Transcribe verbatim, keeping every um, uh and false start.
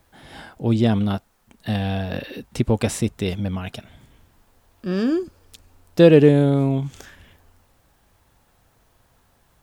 och jämna eh, Tipoca City med marken. Mm. Du-du-du.